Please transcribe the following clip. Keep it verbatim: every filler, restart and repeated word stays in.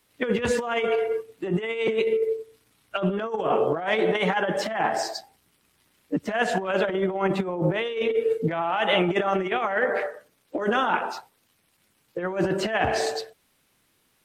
You know, just like the day of Noah, right? They had a test. The test was, are you going to obey God and get on the ark or not? There was a test.